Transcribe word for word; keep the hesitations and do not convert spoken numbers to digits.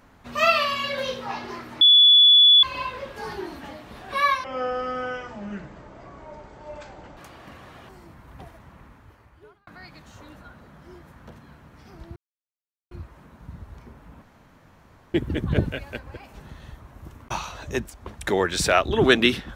It's gorgeous out, a little windy.